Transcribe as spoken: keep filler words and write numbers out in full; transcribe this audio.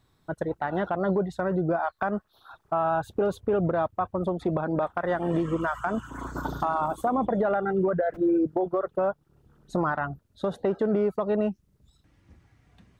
ceritanya, karena gue di sana juga akan uh, spill-spill berapa konsumsi bahan bakar yang digunakan uh, selama perjalanan gue dari Bogor ke Semarang. So stay tune di vlog ini.